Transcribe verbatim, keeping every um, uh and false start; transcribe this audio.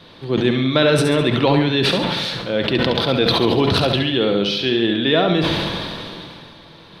Des Malaséens, des Glorieux Défunts, euh, qui est en train d'être retraduit euh, chez Léa, mais